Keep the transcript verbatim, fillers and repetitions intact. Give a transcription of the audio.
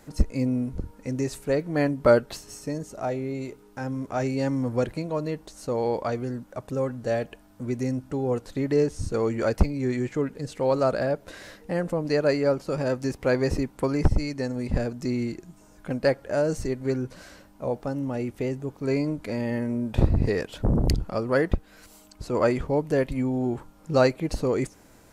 in in this fragment, but since I am I am working on it, so I will upload that within two or three days. So you, I think you, you should install our app, and from there I also have this privacy policy. Then we have the contact us. It will open my Facebook link and here. Alright, so I hope that you like it. So if